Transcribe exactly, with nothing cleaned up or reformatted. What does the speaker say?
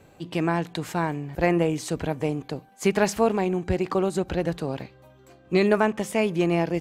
e che mal Tufan prende il sopravvento, si trasforma in un pericoloso predatore. Nel novantasei viene arrestato